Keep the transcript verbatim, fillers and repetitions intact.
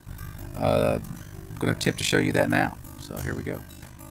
Uh, I'm going to attempt to show you that now. So here we go.